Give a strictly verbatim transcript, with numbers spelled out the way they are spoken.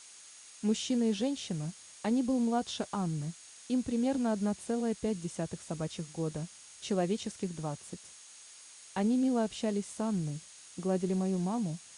Мужчина и женщина, они был младше Анны, им примерно одна целая пять десятых собачьих года, человеческих двадцать. Они мило общались с Анной, гладили мою маму,